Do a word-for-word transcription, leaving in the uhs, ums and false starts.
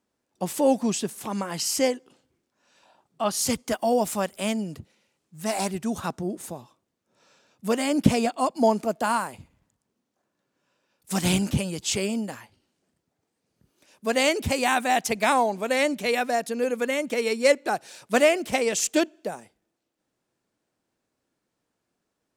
og fokuset fra mig selv, og sætte det over for et andet. Hvad er det, du har brug for? Hvordan kan jeg opmuntre dig? Hvordan kan jeg tjene dig? Hvordan kan jeg være til gavn? Hvordan kan jeg være til nytte? Hvordan kan jeg hjælpe dig? Hvordan kan jeg støtte dig?